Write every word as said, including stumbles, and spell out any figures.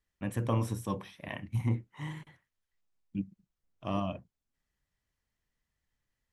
من ستة ونص الصبح يعني. اه